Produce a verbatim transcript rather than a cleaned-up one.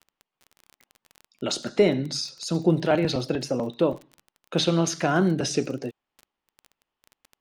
Les patents són contràries als drets de l'autor, que són els que han de ser protegits.